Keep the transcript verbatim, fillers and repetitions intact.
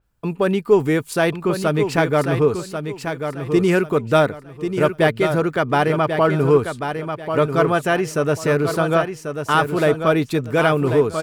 कम्पनीको वेबसाइटको समीक्षा गर्नुहोस्, तिनीहरूको दर र प्याकेजहरूका बारेमा पढ्नुहोस् र कर्मचारी सदस्यहरूसँग आफूलाई परिचित गराउनुहोस्।